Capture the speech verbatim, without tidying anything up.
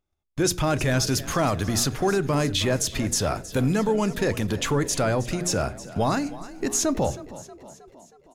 This podcast is proud to be supported by Jets Pizza, the number one pick in Detroit-style pizza. Why? It's simple.